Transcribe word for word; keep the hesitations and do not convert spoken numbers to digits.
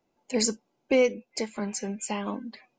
There's a big difference in sound.